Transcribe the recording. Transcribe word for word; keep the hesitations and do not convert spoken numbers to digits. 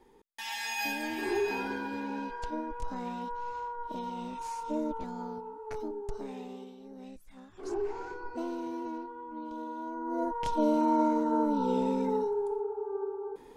to play. If you don't come play with us, then we will kill you.